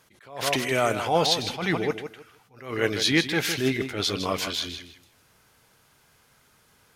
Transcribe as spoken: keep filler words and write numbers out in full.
kaufte er ein Haus in Hollywood und organisierte Pflegepersonal für sie.